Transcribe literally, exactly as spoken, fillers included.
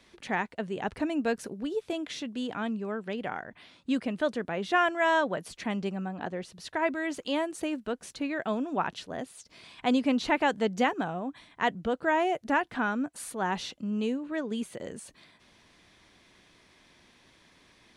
track of the upcoming books we think should be on your radar. You can filter by genre, what's trending among other subscribers, and save books to your own watch list. And you can check out the demo at bookriot.com slash new releases.